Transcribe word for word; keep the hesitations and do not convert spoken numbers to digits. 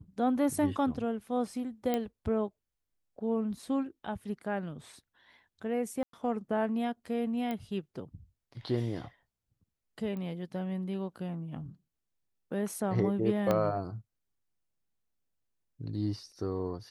¿Dónde se Listo. encontró el fósil del procónsul africanos? Grecia, Jordania, Kenia, Egipto. Kenia. Kenia, yo también digo Kenia. Pues está muy Epa, bien. listo.